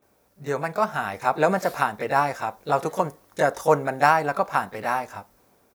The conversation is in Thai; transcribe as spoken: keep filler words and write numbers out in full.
เดี๋ยวมันก็หายครับแล้วมันจะผ่านไปได้ครับเราทุกคนจะทนมันได้แล้วก็ผ่านไปได้ครับ